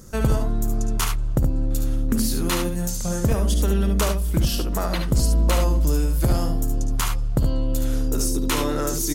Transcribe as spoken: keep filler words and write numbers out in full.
Мы сегодня поймем, что любовь лишь роман, мы с тобой плывем, с тобой нас